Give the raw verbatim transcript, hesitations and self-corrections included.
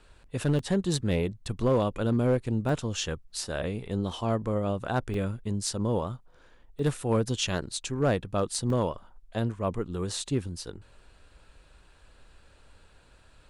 If an attempt is made to blow up an American battleship, say, in the harbor of Apia in Samoa, it affords a chance to write about Samoa and Robert Louis Stevenson.